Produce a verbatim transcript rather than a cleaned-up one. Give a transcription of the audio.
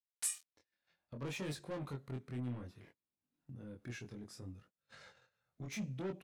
Обращаюсь к вам как предприниматель, пишет Александр. Учить доту